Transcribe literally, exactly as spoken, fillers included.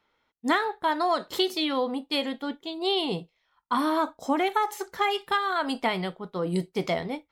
なんかの記事を見てるときに、ああ、これが使いか、みたいなことを言ってたよね。